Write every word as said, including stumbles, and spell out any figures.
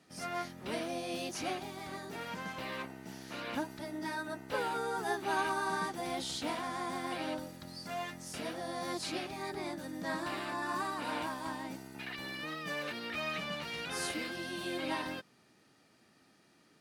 Waiting, up and down the boulevard, there's shadows searching in the night. Streetlight